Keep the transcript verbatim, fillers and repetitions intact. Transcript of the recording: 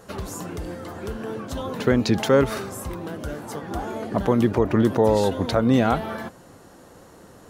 twenty twelve. Hapo ndipo tulipokutania